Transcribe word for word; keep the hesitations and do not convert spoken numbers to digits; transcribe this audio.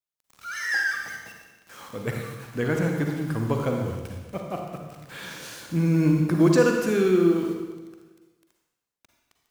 어, 내, 내가 생각해도 좀 경박한 것 같아. 음, 그 모차르트